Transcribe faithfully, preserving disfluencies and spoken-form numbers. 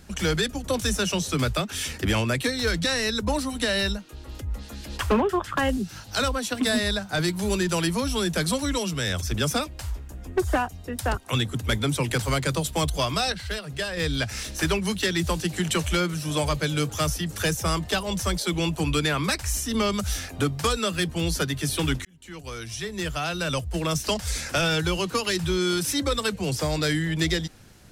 Club. Et pour tenter sa chance ce matin, eh bien, on accueille Gaëlle. Bonjour Gaëlle. Bonjour Fred. Alors ma chère Gaëlle, avec vous on est dans les Vosges, on est à Xon rue Longemer, c'est bien ça ? C'est ça, c'est ça. On écoute Magnum sur le quatre-vingt-quatorze point trois. Ma chère Gaëlle, c'est donc vous qui allez tenter Culture Club. Je vous en rappelle le principe, très simple. quarante-cinq secondes pour me donner un maximum de bonnes réponses à des questions de culture générale. Alors pour l'instant, euh, le record est de six bonnes réponses. Hein. On a eu une égalité.